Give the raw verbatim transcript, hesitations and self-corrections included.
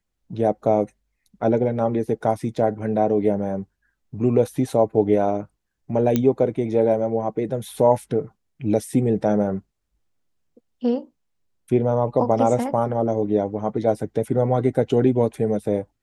ये आपका अलग अलग नाम, जैसे काशी चाट भंडार हो गया मैम, ब्लू लस्सी शॉप हो गया, मलाइयो करके एक जगह है मैम, वहाँ पे एकदम सॉफ्ट लस्सी मिलता है मैम। ओके। फिर मैम आपका ओके बनारस सर। पान वाला हो गया, वहाँ पे जा सकते हैं। फिर मैम वहाँ की कचौड़ी बहुत फेमस है।